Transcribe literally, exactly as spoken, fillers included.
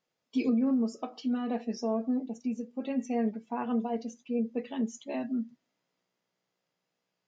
Die Union muss optimal dafür sorgen, dass diese potenziellen Gefahren weitestgehend begrenzt werden.